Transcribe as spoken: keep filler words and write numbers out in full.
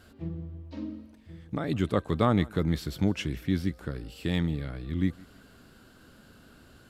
Naiđu tako dani kad mi se smuči i fizika, i hemija, i lik.